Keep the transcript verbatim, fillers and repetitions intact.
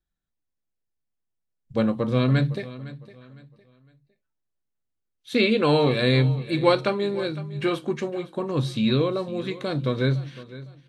Bueno, personalmente, sí, no, eh, igual también eh, yo escucho muy conocido la música, entonces...